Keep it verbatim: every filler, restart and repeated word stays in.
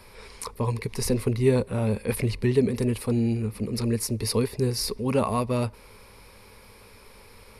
Warum gibt es denn von dir äh, öffentlich Bilder im Internet von, von unserem letzten Besäufnis? Oder aber